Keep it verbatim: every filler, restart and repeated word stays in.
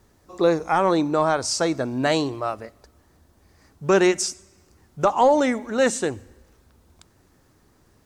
I don't even know how to say the name of it. But it's the only, listen,